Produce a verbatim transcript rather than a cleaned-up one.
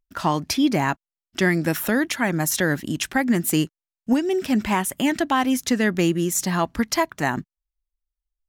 called Tdap, during the third trimester of each pregnancy, women can pass antibodies to their babies to help protect them.